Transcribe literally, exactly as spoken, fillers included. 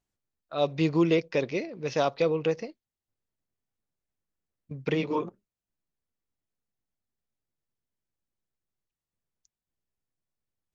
अ, भिगू lake करके। वैसे आप क्या बोल रहे थे? ब्रिगो।